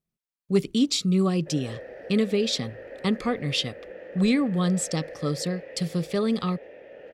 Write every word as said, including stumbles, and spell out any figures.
With each new idea, innovation, and partnership, we're one step closer to fulfilling our